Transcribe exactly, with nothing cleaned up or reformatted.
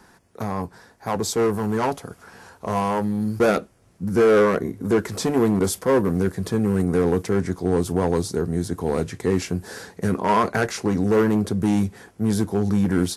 uh, how to serve on the altar. Um, that they're, they're continuing this program. They're continuing their liturgical as well as their musical education, and are actually learning to be musical leaders